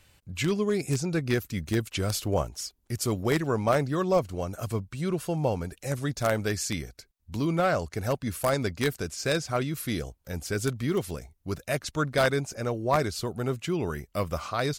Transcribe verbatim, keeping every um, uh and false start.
Jewelry isn't a gift you give just once. It's a way to remind your loved one of a beautiful moment every time they see it. Blue Nile can help you find the gift that says how you feel and says it beautifully, with expert guidance and a wide assortment of jewelry of the highest